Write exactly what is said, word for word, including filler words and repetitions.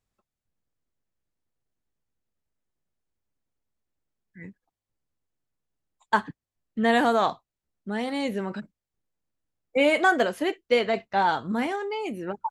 うん。あ、なるほど。マヨネーズもかけ、えーなんだろう、それって、なんか、マヨネーズは